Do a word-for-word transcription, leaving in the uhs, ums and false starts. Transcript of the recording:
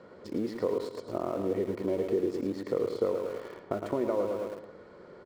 East Coast. Uh, New Haven, Connecticut is East Coast. So uh, twenty dollars